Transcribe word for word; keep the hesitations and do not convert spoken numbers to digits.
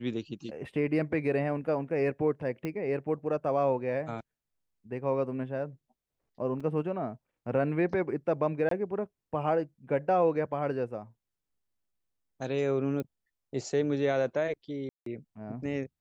भी देखी थी। स्टेडियम पे गिरे हैं, उनका उनका एयरपोर्ट था एक, ठीक है, एयरपोर्ट पूरा तबाह हो गया है। हाँ। देखा होगा तुमने शायद। और उनका सोचो ना, रनवे पे इतना बम गिरा कि पूरा पहाड़ गड्ढा हो गया, पहाड़ जैसा। अरे उन्होंने, इससे ही मुझे याद आता है कि हाँ। इतने